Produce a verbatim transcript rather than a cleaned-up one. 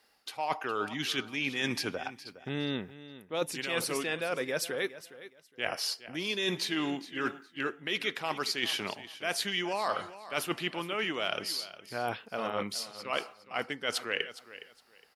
talker, you should lean into that. Mm. Well, it's a you chance know, so, to stand out, I guess, right? Yes. Lean into your, your, make it conversational. That's who you are. That's what people know you as. Yeah, I love um, so I, I think that's great.